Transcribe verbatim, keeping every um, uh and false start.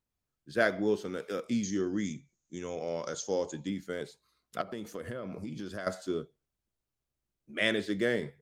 Zach Wilson an easier read, you know, uh, as far as the defense. I think for him, he just has to manage the game.